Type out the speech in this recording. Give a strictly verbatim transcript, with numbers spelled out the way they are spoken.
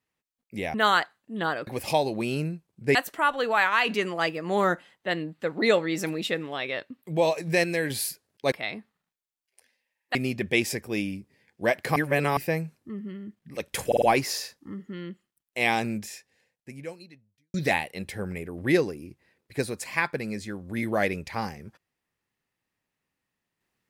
Yeah. Not, not okay. With Halloween. They... That's probably why I didn't like it more than the real reason we shouldn't like it. Well, then there's, like, okay. They need to basically retcon your Venom thing, mm-hmm. like, twice. Mm-hmm. And you don't need to do that in Terminator, really, because what's happening is you're rewriting time.